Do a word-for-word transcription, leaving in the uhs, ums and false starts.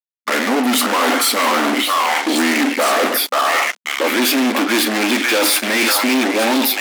I know this might sound really bad, but listening to this music just makes me want